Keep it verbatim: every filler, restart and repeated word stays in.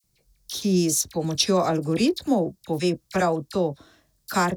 ki s pomočjo algoritmov pove prav to, kar